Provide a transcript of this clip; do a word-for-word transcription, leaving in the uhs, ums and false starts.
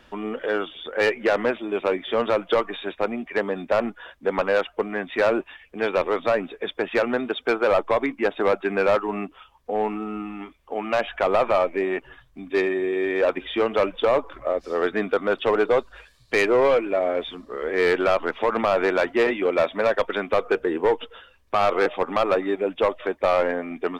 És, eh, I a més, les addiccions al joc s'estan incrementant de manera exponencial en els darrers anys, especialment després de la Covid ja se va generar un, un, una escalada d'addiccions al joc, a través d'internet sobretot, però les, eh, la reforma de la llei o l'esmena que ha presentat P P i Vox per reformar la llei del joc feta en temps